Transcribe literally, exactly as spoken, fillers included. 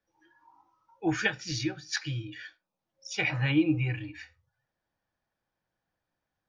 Ufiɣ tizya-w tettkeyyif, d tiḥdayin di rrif.